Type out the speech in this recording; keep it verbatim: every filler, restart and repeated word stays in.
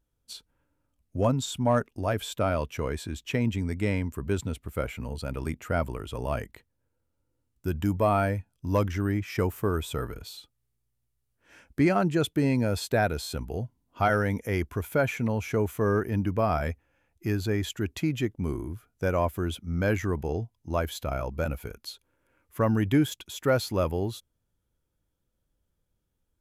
One smart lifestyle choice is changing the game for business professionals and elite travelers alike. The Dubai Luxury Chauffeur Service. Beyond just being a status symbol, hiring a professional chauffeur in Dubai is a strategic move that offers measurable lifestyle benefits, from reduced stress levels